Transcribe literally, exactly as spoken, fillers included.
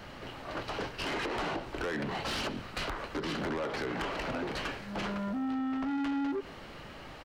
Greg, good luck to you.